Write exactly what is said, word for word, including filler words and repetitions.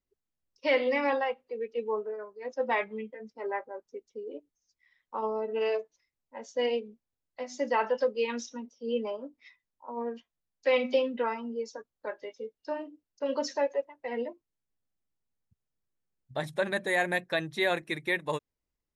खेलने वाला एक्टिविटी बोल रहे होगे, तो बैडमिंटन खेला करती थी। और ऐसे ऐसे ज्यादा तो गेम्स में थी नहीं। और पेंटिंग ड्राइंग ये सब करते थे। तुम तुम कुछ करते थे पहले? बचपन में तो यार मैं कंचे और क्रिकेट बहुत